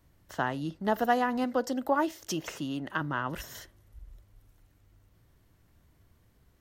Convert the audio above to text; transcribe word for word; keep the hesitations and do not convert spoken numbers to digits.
Thai na fyddai angen bod yn y gwaith dydd Llun a Mawrth.